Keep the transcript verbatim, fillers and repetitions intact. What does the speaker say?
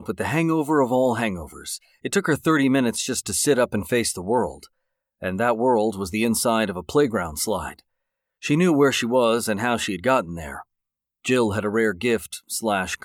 but the hangover of all hangovers. It took her thirty minutes just to sit up and face the world, and that world was the inside of a playground slide. She knew where she was and how she had gotten there. Jill had a rare gift slash